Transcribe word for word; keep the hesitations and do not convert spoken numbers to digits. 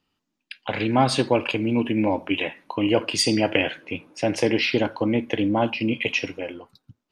Rimase qualche minuto immobile, con gli occhi semiaperti, senza riuscire a connettere immagini e cervello.